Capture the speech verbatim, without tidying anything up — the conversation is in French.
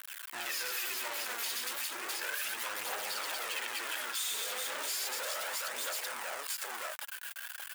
Stand up, stand up.